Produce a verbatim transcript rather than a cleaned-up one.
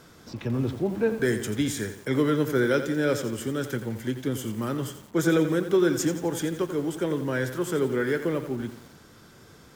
y que no les cumplen. De hecho, dice, el gobierno federal tiene la solución a este conflicto en sus manos, pues el aumento del cien por ciento que buscan los maestros se lograría con la publicación